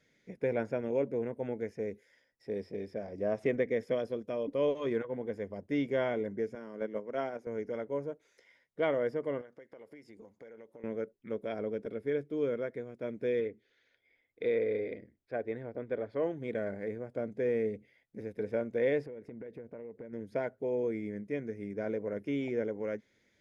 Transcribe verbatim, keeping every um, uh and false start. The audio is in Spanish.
estés lanzando golpes, uno como que se, se, se, o sea, ya siente que eso ha soltado todo y uno como que se fatiga, le empiezan a doler los brazos y toda la cosa. Claro, eso con respecto a lo físico, pero lo, con lo que, lo que- a lo que te refieres tú, de verdad que es bastante, eh, o sea, tienes bastante razón. Mira, es bastante desestresante eso, el simple hecho de estar golpeando un saco y, ¿me entiendes? Y dale por aquí, dale por allá.